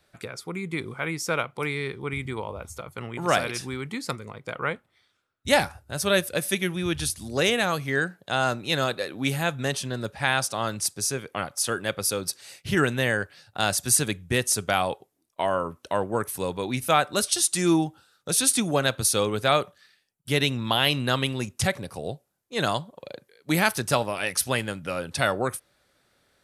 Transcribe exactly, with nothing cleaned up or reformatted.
podcast. What do you do? How do you set up? What do you what do you do? All that stuff. And we decided right. we would do something like that, right? Yeah, that's what I, I figured we would just lay it out here. Um, you know, we have mentioned in the past on specific, or not certain episodes here and there, uh, specific bits about our our workflow. But we thought let's just do let's just do one episode without getting mind-numbingly technical. You know, we have to tell them, explain them the entire workflow.